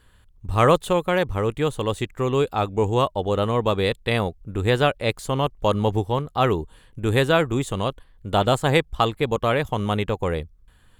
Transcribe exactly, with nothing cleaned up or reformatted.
ভাৰত চৰকাৰে ভাৰতীয় চলচ্চিত্ৰলৈ আগবঢ়োৱা অৱদানৰ বাবে তেওঁক দুহেজাৰ এক চনত পদ্মভূষণ আৰু দুহেজাৰ দুই চনত দাদাচাহেব ফাল্কে বঁটাৰে সন্মানিত কৰে।